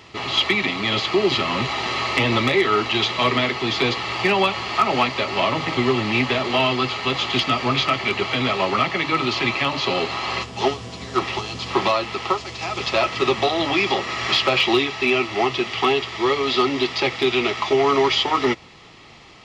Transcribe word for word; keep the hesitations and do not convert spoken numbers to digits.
Speeding in a school zone, and the mayor just automatically says, you know what, I don't like that law. I don't think we really need that law. Let's let's just not, we're just not going to defend that law. We're not going to go to the city council. Volunteer plants provide the perfect habitat for the boll weevil, especially if the unwanted plant grows undetected in a corn or sorghum